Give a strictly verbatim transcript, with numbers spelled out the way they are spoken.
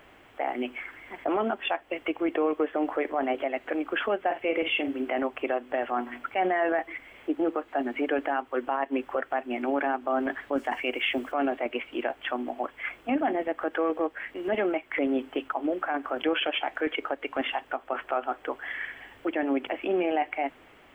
tenni. Vannak pedig úgy dolgozunk, hogy van egy elektronikus hozzáférésünk, minden okirat be van szkennelve, így nyugodtan az irodából bármikor, bármilyen órában hozzáférésünk van az egész iratcsomóhoz. Nyilván ezek a dolgok nagyon megkönnyítik a munkánkat, gyorsaság, költséghatékonyság tapasztalható. Ugyanúgy az e-maileket